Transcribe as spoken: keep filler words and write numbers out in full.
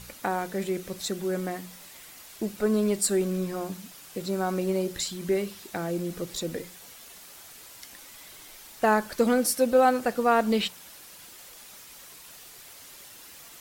a každý potřebujeme úplně něco jiného. Každý máme jiný příběh a jiný potřeby. Tak tohle to byla taková dnešní